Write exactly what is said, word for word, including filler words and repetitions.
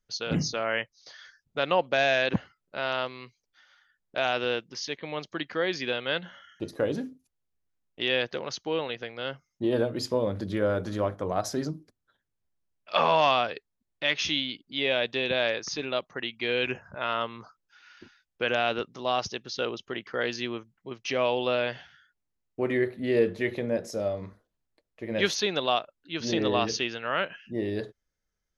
so they're not bad. Um, uh, the the second one's pretty crazy though, man. It's crazy. Yeah, don't want to spoil anything though. Yeah, don't be spoiling. Did you uh, did you like the last season? Oh, actually, yeah, I did. Eh? It set it up pretty good. Um, but uh, the, the last episode was pretty crazy with with Joel. Uh, what do you? Yeah, do you reckon that's um? Do you reckon that's... You've seen the la- You've yeah, seen the last yeah. season, right? Yeah.